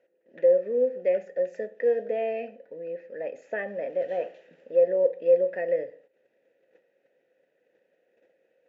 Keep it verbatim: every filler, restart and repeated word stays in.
the roof there's a circle there with like sun like that, right? Yellow yellow color.